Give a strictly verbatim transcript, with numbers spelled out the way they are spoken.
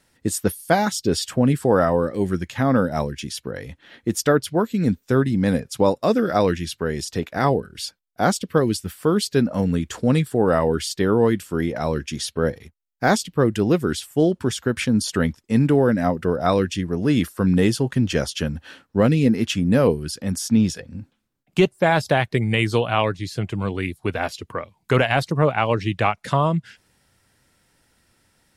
It's the fastest twenty-four hour over-the-counter allergy spray. It starts working in thirty minutes, while other allergy sprays take hours. Astepro is the first and only twenty-four hour steroid-free allergy spray. Astepro delivers full prescription-strength indoor and outdoor allergy relief from nasal congestion, runny and itchy nose, and sneezing. Get fast-acting nasal allergy symptom relief with Astepro. Go to astepro allergy dot com.